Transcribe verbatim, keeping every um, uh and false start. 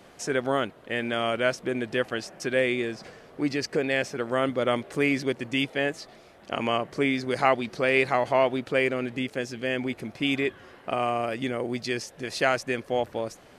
To the run, and uh, that's been the difference today is we just couldn't answer the run, but I'm pleased with the defense. I'm uh, pleased with how we played, how hard we played on the defensive end. We competed. Uh, you know, we just, the shots didn't fall for us.